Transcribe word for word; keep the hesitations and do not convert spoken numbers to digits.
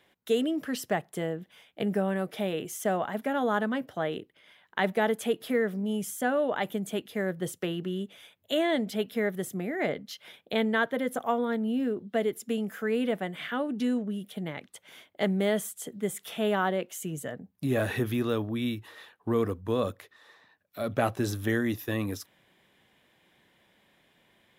gaining perspective and going, okay, so I've got a lot on my plate. I've got to take care of me so I can take care of this baby and take care of this marriage. And not that it's all on you, but it's being creative. And how do we connect amidst this chaotic season? Yeah, Havilah, we wrote a book about this very thing. It's